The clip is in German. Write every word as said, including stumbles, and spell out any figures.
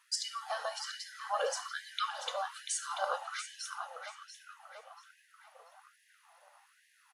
ist die noch erleichtert. Oder es wird eine doppelte Fassade angeschlossen.